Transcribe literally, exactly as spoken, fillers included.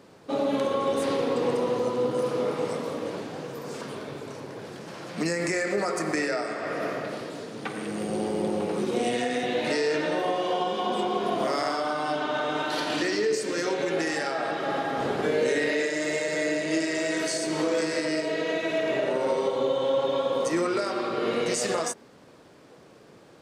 Munyenge mu matimbeya. Diolam,